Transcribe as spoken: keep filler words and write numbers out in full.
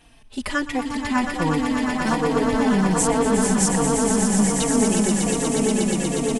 He contracted typhoid while we were playing in San Francisco and terminated.